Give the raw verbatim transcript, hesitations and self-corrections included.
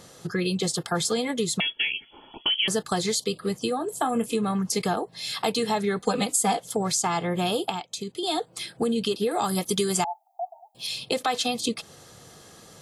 Greeting just to personally introduce myself. It was a pleasure speaking with you on the phone a few moments ago. I do have your appointment set for Saturday at two p m When you get here, all you have to do is ask. If by chance you can